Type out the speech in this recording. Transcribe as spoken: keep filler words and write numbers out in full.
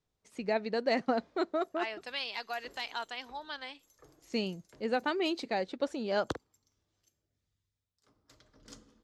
siga a vida dela. Ah, eu também. Agora ela tá, ela tá em Roma, né? Sim, exatamente, cara. Tipo assim, ela...